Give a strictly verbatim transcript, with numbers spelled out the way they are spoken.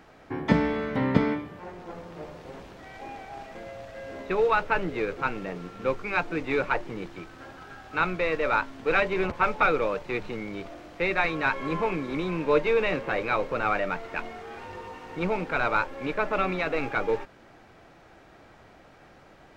しょうわさんじゅうさんねんろくがつじゅうはちにち、南米ではブラジルのサンパウロを中心に盛大な日本移民ごじゅうねん祭が行われました。日本からは三笠宮殿下ご